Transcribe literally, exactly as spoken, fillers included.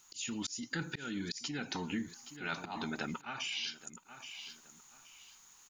Question aussi impérieuse qu'inattendue de la part de Madame H.